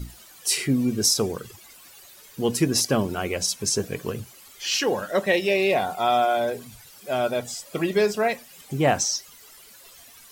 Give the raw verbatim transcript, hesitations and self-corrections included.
to the sword. Well, to the stone, I guess, specifically. Sure. Okay, yeah, yeah, yeah. Uh, uh, that's three biz, right? Yes.